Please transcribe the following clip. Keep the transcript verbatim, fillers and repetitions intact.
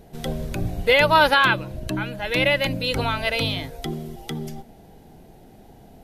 देखो साहब, हम सवेरे दिन भीख मांग रहे हैं।